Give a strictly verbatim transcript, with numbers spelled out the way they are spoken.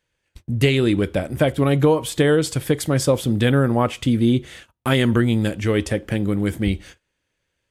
daily with that. In fact, when I go upstairs to fix myself some dinner and watch T V, I am bringing that Joyetech Penguin with me.